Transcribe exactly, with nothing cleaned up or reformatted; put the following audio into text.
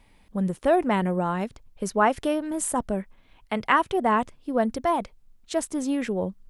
When the third man arrived, his wife gave him his supper, and after that he went to bed, just as usual.